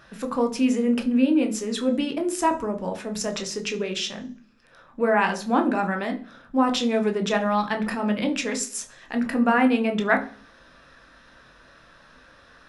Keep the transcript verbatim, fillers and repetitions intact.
Difficulties and inconveniences would be inseparable from such a situation, whereas one government, watching over the general and common interests and combining and direct